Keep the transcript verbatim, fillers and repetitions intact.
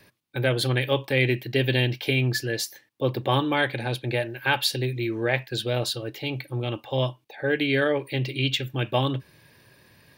and that was when I updated the Dividend Kings list. But the bond market has been getting absolutely wrecked as well, so I think I'm going to put thirty euro into each of my bond.